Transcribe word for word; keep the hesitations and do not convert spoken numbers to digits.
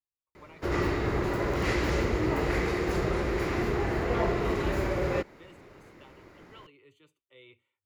business that really is just a